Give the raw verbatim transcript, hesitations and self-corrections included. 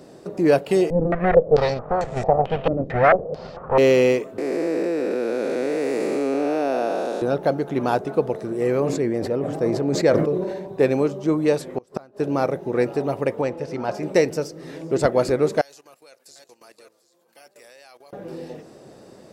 Actividad que es muy recurrente precisamente en la ciudad. Eh, el cambio climático, porque debemos evidenciar lo que usted dice muy cierto, tenemos lluvias constantes, más recurrentes, más frecuentes y más intensas, los aguaceros caen más fuertes, con mayor cantidad de agua.